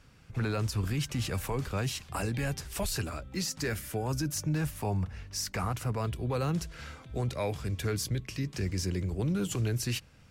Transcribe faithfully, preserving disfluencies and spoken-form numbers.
Dann so richtig erfolgreich. Albert Vosseler ist der Vorsitzende vom Skatverband Oberland und auch in Tölz Mitglied der Geselligen Runde, so nennt sich